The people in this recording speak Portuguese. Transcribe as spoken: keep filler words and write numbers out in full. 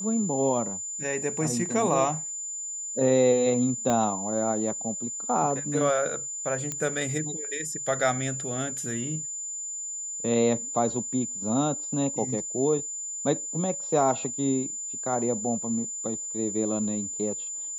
vou embora. É, e depois Aí, fica entendeu? lá, É, então, é- aí é complicado, entendeu? né? Para a gente também recolher esse pagamento antes aí. É, faz o Pix antes, né? Qualquer coisa. Mas como é que você acha que ficaria bom para escrever lá na enquete?